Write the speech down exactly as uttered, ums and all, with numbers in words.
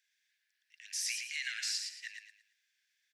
and see in us and